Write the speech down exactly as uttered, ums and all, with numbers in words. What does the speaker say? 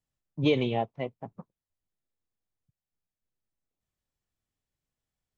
ये नहीं आता है इतना।